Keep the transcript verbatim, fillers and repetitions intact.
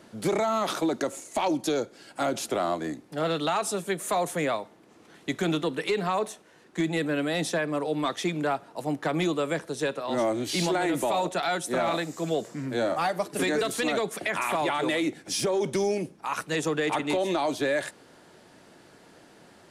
draaglijke, foute uitstraling. Nou, dat laatste vind ik fout van jou. Je kunt het op de inhoud, kun je het niet met hem eens zijn... maar om Maxime daar, of om Camille daar weg te zetten als ja, iemand met een foute uitstraling, ja. kom op. Ja. Maar wacht even, dat vind ik ook echt ah, fout. Ja, nee, zo doen. Ach, nee, zo deed ah, je niet. Kom nou, zeg.